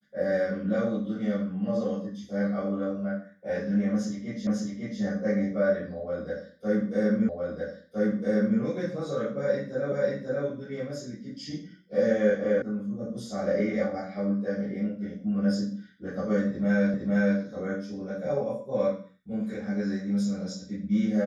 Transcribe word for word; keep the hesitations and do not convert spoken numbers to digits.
آمم، لو الدنيا ما ضبطتش فاهم، أو لو ما آآ الدنيا ما سلكتش ما سلكتش هاتجه بقى للموال ده. طيب آآ من الموال ده. طيب آآ من وجهة نظرك بقى أنت لو بقى أنت لو الدنيا ما سلكتش آآ آآ المفروض هتبُص على إيه أو هتحاول تعمل إيه ممكن يكون مناسب لطبيعة دماغك دماغك، لطبيعة شغلك أو أفكار، ممكن حاجة زي دي مثلًا أستفيد بيها